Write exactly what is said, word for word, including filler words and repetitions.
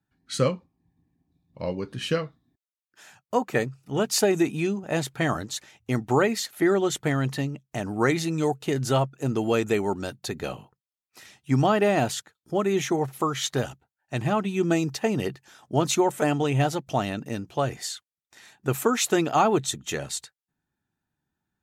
So, on with the show. Okay, let's say that you, as parents, embrace fearless parenting and raising your kids up in the way they were meant to go. You might ask, what is your first step, and how do you maintain it once your family has a plan in place? The first thing I would suggest